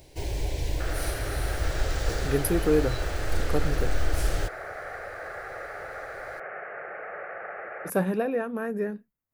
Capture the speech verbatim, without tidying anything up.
جنسيته ايه ده؟ فكرني كده. سهلها لي يا عم عادي يعني.